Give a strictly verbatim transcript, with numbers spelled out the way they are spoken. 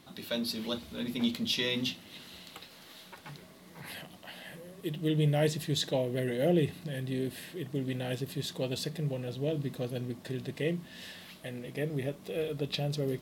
defensively? Is there anything you can change? It will be nice if you score very early, and you, if it will be nice if you score the second one as well, because then we killed the game. And again, we had uh, the chance where we